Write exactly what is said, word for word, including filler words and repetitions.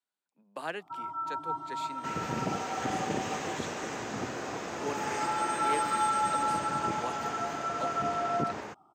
ꯚꯥꯔꯠꯀꯤ ꯆꯠꯊꯣꯛ ꯆꯠꯁꯤꯟꯒꯤ